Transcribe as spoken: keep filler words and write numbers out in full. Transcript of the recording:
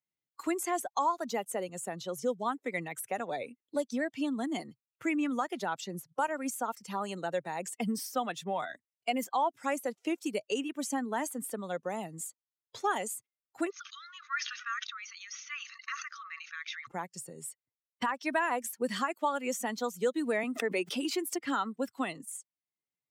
Quince has all the jet-setting essentials you'll want for your next getaway, like European linen, premium luggage options, buttery soft Italian leather bags, and so much more. And is all priced at fifty to eighty percent less than similar brands. Plus, Quince only works with factories that use safe and ethical manufacturing practices. Pack your bags with high-quality essentials you'll be wearing for vacations to come with Quince.